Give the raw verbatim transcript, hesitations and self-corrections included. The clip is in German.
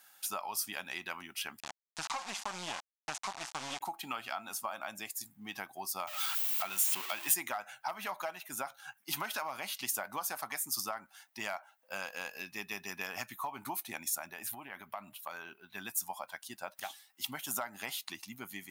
sah aus wie ein A E W-Champion. Das kommt nicht von mir. Das kommt nicht von mir. Guckt ihn euch an. Es war ein einundsechzig Meter großer, alles so. Ist egal. Habe ich auch gar nicht gesagt. Ich möchte aber rechtlich sein. Du hast ja vergessen zu sagen, der, äh, der, der, der, der Happy Corbin durfte ja nicht sein. Der ist, wurde ja gebannt, weil der letzte Woche attackiert hat. Ja. Ich möchte sagen, rechtlich, liebe W W